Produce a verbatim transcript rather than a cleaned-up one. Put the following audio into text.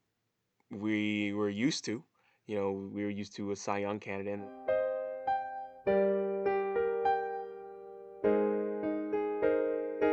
we were used to. You know, we were used to a Cy Young candidate.